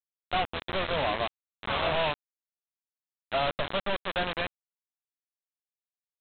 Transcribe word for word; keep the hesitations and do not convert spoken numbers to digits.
那我们这个做完了，然后呃等分钟数在那边。